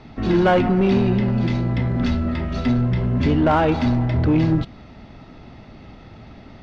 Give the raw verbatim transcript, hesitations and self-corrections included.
Like me, he likes to enjoy